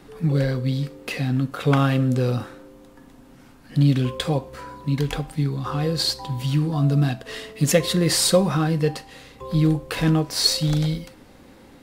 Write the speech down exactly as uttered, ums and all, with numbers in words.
where we can climb the needle top, needle top view, highest view on the map. It's actually so high that you cannot see